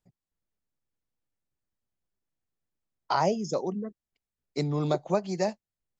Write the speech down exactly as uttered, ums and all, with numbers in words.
عايز اقول لك انه المكواجي ده